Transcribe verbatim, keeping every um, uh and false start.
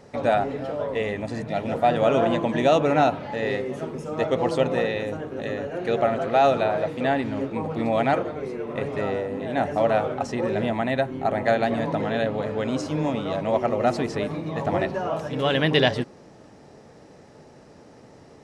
Eh, no sé si tiene alguna falla o algo, venía complicado, pero nada, eh, después por suerte eh, quedó para nuestro lado la, la final y nos, nos pudimos ganar. Este, y nada, ahora a seguir de la misma manera, arrancar el año de esta manera es, es buenísimo y a no bajar los brazos y seguir de esta manera. Indudablemente la